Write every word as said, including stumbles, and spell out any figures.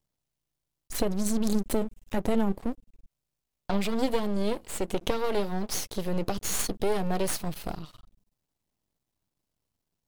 Cette visibilité a-t-elle un coût ? En janvier dernier, c'était Carole Errante qui venait participer à Malaise Fanfare.